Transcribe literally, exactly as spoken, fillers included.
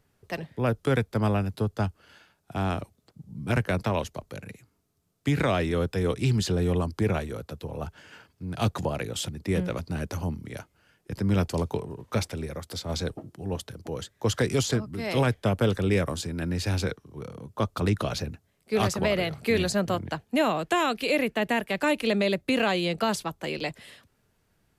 pyörittämällä ne tuota, ää, märkään talouspaperiin. Pirajoita jo, ihmisillä, joilla on pirajoita tuolla akvaariossa, niin tietävät mm. näitä hommia. Että millä tavalla kastelierosta saa se ulosteen pois. Koska jos se okay. laittaa pelkän lieron sinne, niin sehän se kakka likaa sen Kyllä akvaario. Se veden, kyllä niin, se on totta. Niin. Joo, tämä onkin erittäin tärkeää kaikille meille piraajien kasvattajille.